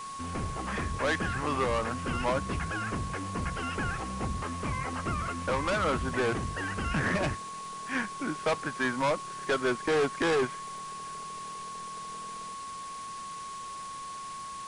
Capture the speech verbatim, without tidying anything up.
Olha que explosão, né? Essas motos. É o menos desse. Só para seis motos. Cadê esse? Que é esse? Que é esse?